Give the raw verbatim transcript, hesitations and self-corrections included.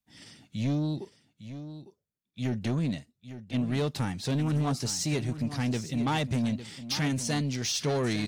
you, you, you're doing it. You're doing in real time. So anyone who wants to see it, who can kind of, in my opinion, transcend your stories